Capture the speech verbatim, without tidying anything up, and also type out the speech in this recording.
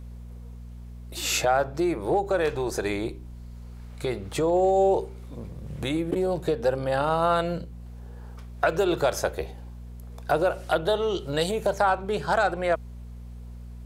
शादी वो करे दूसरी कि जो बीवियों के दरमियान अदल कर सके। अगर अदल नहीं कर सकता आदमी, हर आदमी